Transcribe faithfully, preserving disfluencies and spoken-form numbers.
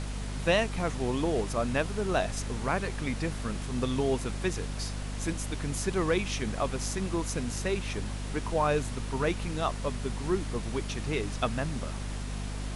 Their casual laws are nevertheless radically different from the laws of physics, since the consideration of a single sensation requires the breaking up of the group of which it is a member.